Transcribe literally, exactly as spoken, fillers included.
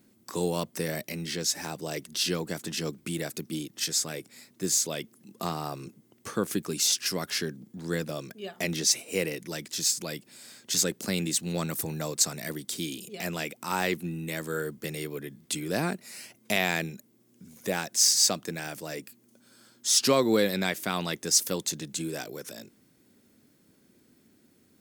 go up there and just have like joke after joke, beat after beat, just like this like um, perfectly structured rhythm, yeah. and just hit it like just like just like playing these wonderful notes on every key. Yeah. And like I've never been able to do that, and that's something that I've like struggled with, and I found like this filter to do that within.